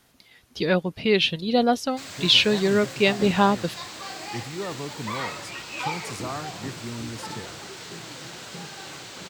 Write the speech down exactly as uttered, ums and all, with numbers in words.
Die europäische Niederlassung, die Sure Europe GmbH, bef- If you have open roles, chances are you're feeling this too.